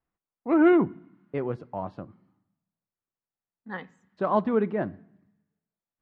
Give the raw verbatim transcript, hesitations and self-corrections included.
Woohoo! It was awesome. Nice. So I'll do it again.